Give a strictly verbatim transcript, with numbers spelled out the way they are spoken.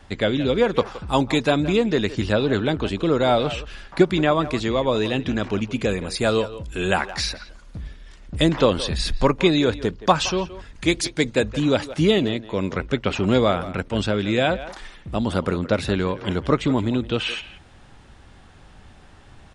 de Cabildo Abierto, aunque también de legisladores blancos y colorados que opinaban que llevaba adelante una política demasiado laxa. Entonces, ¿por qué dio este paso? ¿Qué expectativas tiene con respecto a su nueva responsabilidad? Vamos a preguntárselo en los próximos minutos.